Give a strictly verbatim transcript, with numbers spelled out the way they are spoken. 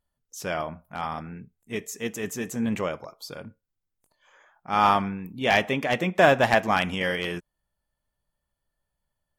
So um, it's it's it's it's an enjoyable episode. Um, yeah, I think I think the the headline here is